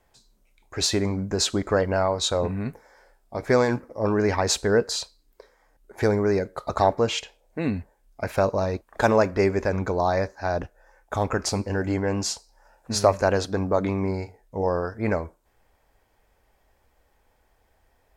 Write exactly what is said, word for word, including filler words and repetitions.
proceeding this week right now. So mm-hmm. I'm feeling on really high spirits, feeling really ac- accomplished. Mm. I felt like, kind of like David and Goliath, had conquered some inner demons, mm. stuff that has been bugging me, or, you know,